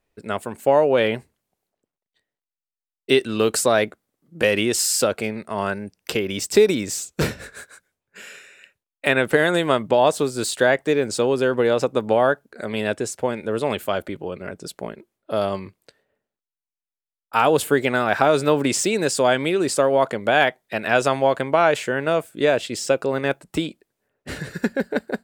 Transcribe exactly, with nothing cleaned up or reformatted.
Now, from far away, it looks like Betty is sucking on Katie's titties. And apparently my boss was distracted, and so was everybody else at the bar. I mean, at this point, there was only five people in there at this point. Um, I was freaking out. Like, how has nobody seen this? So I immediately start walking back, and as I'm walking by, sure enough, yeah, she's suckling at the teat.